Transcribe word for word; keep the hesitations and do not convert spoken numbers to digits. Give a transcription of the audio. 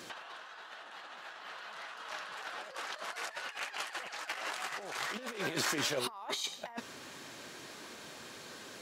Living is visual. Harsh.